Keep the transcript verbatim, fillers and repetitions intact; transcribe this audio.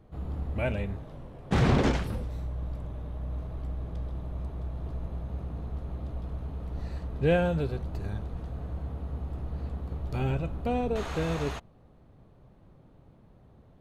My lane. Da, da, da, da. Ba, da, ba, da, da, da.